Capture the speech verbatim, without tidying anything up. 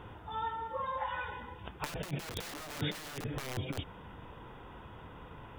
I think that's